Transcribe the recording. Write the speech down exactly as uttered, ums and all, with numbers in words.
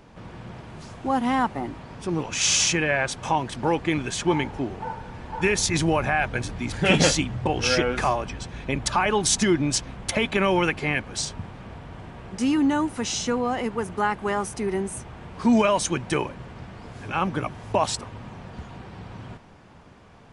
What happened? Some little shit-ass punks broke into the swimming pool. This is what happens at these P C bullshit colleges. Entitled students taking over the campus. Do you know for sure it was Blackwell students? Who else would do it? And I'm gonna bust them.